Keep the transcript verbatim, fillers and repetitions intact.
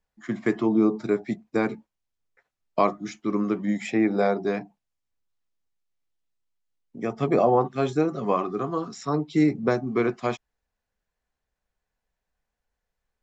külfet oluyor, trafikler artmış durumda büyük şehirlerde. Ya tabii avantajları da vardır ama sanki ben böyle taş